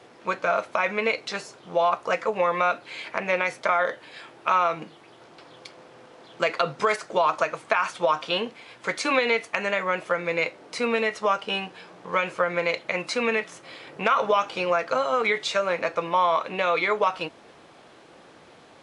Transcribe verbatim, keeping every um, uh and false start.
with a five minute just walk, like a warm-up, and then I start um, like a brisk walk, like a fast walking for two minutes, and then I run for a minute, two minutes walking, run for a minute, and two minutes not walking like, oh, you're chilling at the mall. No, you're walking